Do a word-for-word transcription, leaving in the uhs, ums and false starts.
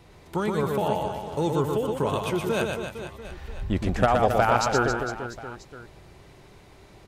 Spring or fall, over full crops are fed. You can travel faster.